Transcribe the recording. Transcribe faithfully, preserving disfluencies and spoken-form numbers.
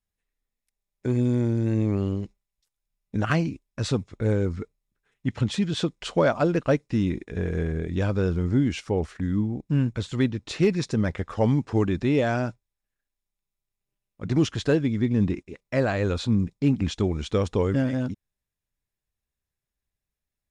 Øh, nej, altså øh, i princippet så tror jeg aldrig rigtigt, øh, jeg har været nervøs for at flyve. Mm. Altså du ved, det tætteste man kan komme på det, det er, og det er måske stadigvæk i virkeligheden det aller, aller sådan enkeltstående største øjeblik. Ja, ja.